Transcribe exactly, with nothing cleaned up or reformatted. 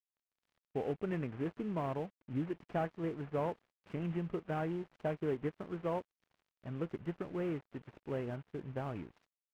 We'll open an existing model, use it to calculate results, change input values, calculate different results, and look at different ways to display uncertain values.